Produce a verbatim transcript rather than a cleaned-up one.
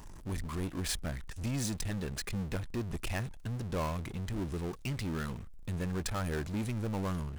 with great respect. These attendants conducted the cat and the dog into a little anteroom, and then retired, leaving them alone.